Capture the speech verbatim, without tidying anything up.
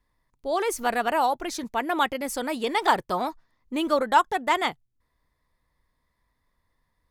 Police வர்ற வரை operation பண்ண மாட்டேன்னு சொன்னா என்னங்க அர்த்தம்? நீங்க ஒரு டாக்டர் தான?